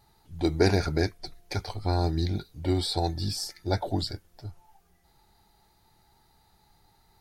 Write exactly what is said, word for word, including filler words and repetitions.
de Belherbette, quatre-vingt-un mille deux cent dix La Crouzette